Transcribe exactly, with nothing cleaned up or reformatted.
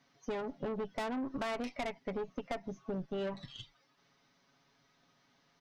indicaron varias características distintivas.